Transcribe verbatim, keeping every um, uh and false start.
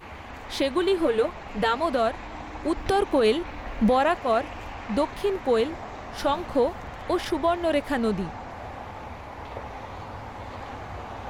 সেগুলি হল দামোদর, উত্তর কোয়েল, বরাকর, দক্ষিণ কোয়েল, শঙ্খ ও সুবর্ণরেখা নদী।